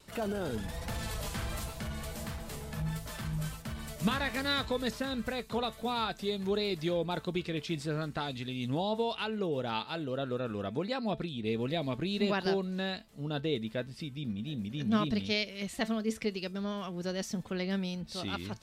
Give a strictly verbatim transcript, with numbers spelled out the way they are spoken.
Maracanã. Maracanã come sempre, eccola qua, T M V Radio, Marco Piccheri e Cinzia Sant'Angeli di nuovo. Allora, allora, allora, allora, vogliamo aprire, vogliamo aprire Guarda, con una dedica, sì, dimmi, dimmi, dimmi. No, dimmi. Perché Stefano Discreti, che abbiamo avuto adesso un collegamento, sì. ha fatto